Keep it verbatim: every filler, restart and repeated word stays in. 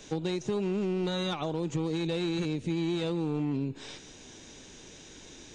ثم يعرج إليه في يوم